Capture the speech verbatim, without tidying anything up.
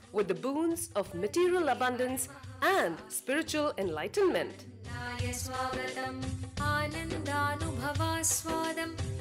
with the boons of material abundance and spiritual enlightenment.